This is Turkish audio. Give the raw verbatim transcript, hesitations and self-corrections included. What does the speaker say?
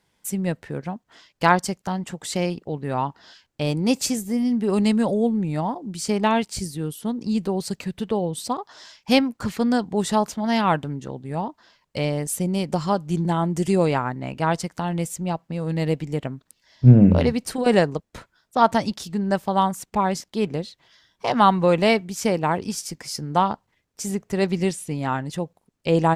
Çizim yapıyorum. Gerçekten çok şey oluyor. Eee, ne çizdiğinin bir önemi olmuyor. Bir şeyler çiziyorsun. İyi de olsa kötü de olsa hem kafanı boşaltmana yardımcı oluyor. Eee, seni daha dinlendiriyor yani. Gerçekten resim yapmayı önerebilirim. Böyle Hımm. bir tuval alıp zaten iki günde falan sipariş gelir. Hemen böyle bir şeyler iş çıkışında çiziktirebilirsin yani. Çok eğlenceli.